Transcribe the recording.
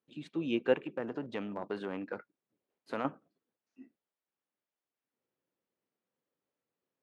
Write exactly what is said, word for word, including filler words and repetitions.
चीज़ तू ये कर कि पहले तो जिम वापस जॉइन कर। सुना?